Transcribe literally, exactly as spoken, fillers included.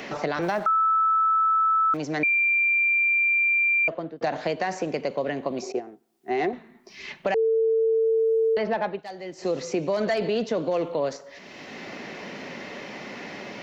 Zelanda misma con tu tarjeta sin que te cobren comisión. ¿eh? Por es la capital del sur, si Bondi Beach o Gold Coast.